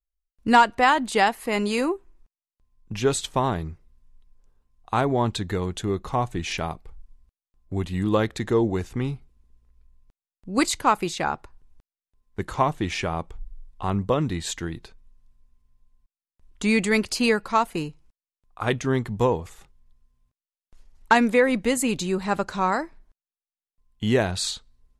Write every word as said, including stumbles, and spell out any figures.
Not bad, Jeff. And you? Just fine. I want to go to a coffee shop. Would you like to go with me? Which coffee shop? The coffee shop on Bundy Street. Do you drink tea or coffee? I drink both. I'm very busy. Do you have a car? Yes,